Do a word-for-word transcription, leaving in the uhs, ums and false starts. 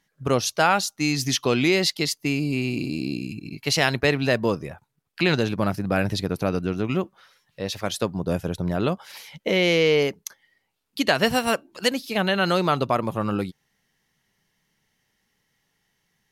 μπροστά στις δυσκολίες και, στη... και σε ανυπέρβλητα εμπόδια. Κλείνοντας λοιπόν αυτή την παρένθεση για το Στράτο Τζόρτζογλου, ε, σε ευχαριστώ που μου το έφερε στο μυαλό. Ε, κοίτα, δεν, θα, θα, δεν έχει κανένα νόημα να το πάρουμε χρονολογικά.